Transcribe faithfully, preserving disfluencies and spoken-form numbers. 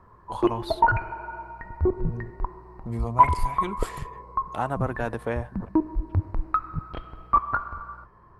وخلاص. بيبقى معاك دفاع حلو. انا برجع دفاع.